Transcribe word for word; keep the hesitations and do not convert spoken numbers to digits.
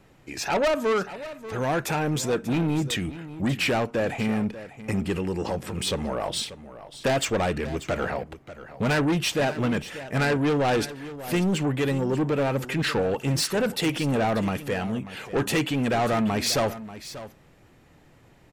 However, there are times that we need to reach out that hand and get a little help from somewhere else. That's what I did with BetterHelp. When I reached that limit and I realized things were getting a little bit out of control, instead of taking it out on my family or taking it out on myself,